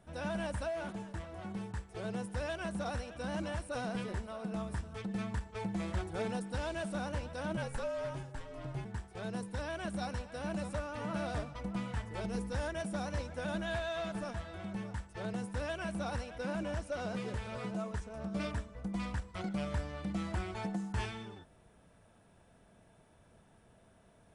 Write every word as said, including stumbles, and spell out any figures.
تنسى تنس تنسى تنسى نولاوس تنس تنسى تنسى تنس تنسى تنسى تنس تنسى تنسى تنس تنسى تنسى نولاوس